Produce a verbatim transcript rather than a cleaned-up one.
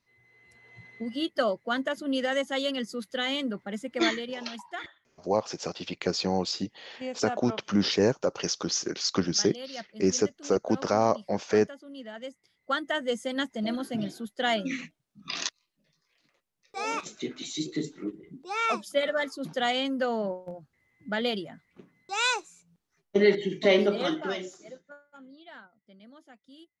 Huguito, ¿cuántas unidades hay en el sustraendo? Parece que Valeria no está. Voir cette certification aussi, ça coûte plus cher d'après ce que, ce que je sais, Valeria, et ça, ça coûtera en fait... ¿Cuántas unidades, cuántas decenas tenemos en el sustraendo? Observa el sustraendo, Valeria. Yes. En el sustraendo, ¿cuánto es? Observa, mira, tenemos aquí